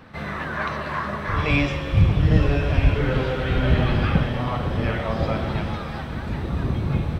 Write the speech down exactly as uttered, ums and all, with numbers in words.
Please, please, thank you.